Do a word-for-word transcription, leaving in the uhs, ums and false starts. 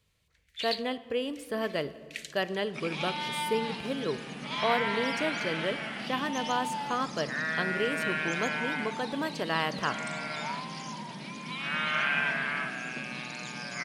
Colonel Prem Sahgal, colonel Gurbaksh Singh Dhillon और major general Shahnawaz खां पर अंग्रेज़ हुकूमत ने मुकदमा चलाया था।